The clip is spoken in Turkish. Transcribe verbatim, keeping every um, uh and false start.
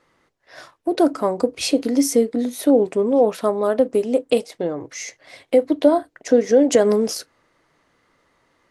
Bu da kanka bir şekilde sevgilisi olduğunu ortamlarda belli etmiyormuş. E bu da çocuğun canını